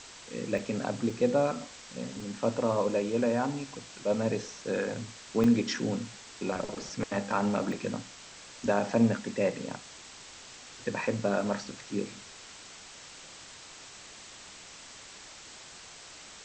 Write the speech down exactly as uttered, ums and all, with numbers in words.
لكن قبل كده من فترة قليلة يعني كنت بمارس وينج تشون، لو سمعت عنه قبل كده. ده فن قتالي يعني، كنت بحب أمارسه كتير.